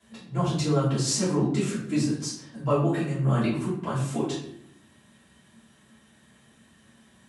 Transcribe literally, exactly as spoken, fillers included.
Not until after several different visits and by walking and riding foot by foot